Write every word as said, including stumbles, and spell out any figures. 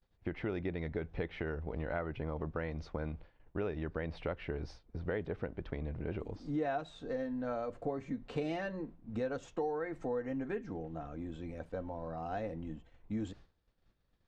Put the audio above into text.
you're truly getting a good picture when you're averaging over brains, when really your brain structure is, is very different between individuals. Yes, and uh, of course you can get a story for an individual now using fMRI and use, using